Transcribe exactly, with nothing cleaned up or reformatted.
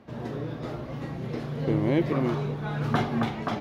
Demek mi?